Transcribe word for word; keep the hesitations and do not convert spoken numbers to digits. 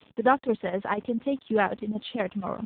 The doctor says I can take you out in a chair tomorrow.